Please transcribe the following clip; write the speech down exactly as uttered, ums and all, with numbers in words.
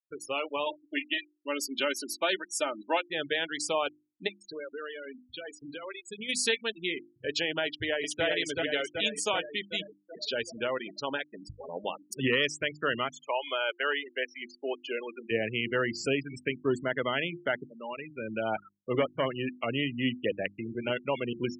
So, well, we get one of some Joseph's favourite sons right down boundary side next to our very own Jason Doherty. It's a new segment here at G M H B A Stadium as we go inside fifty. It's Jason Doherty and Tom Atkins, one-on-one. Yes, thanks very much, Tom. Uh, very investigative sports journalism down here. Very seasoned. Think Bruce McAvaney back in the nineties. And uh, we've got Tom. I knew you'd get that, King, but no, not many listeners